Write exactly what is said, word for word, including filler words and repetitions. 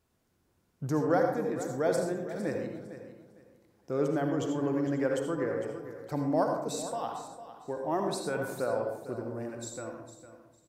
directed its resident committee, those members who were living in the Gettysburg area, to mark the spot where Armistead fell with a granite stone.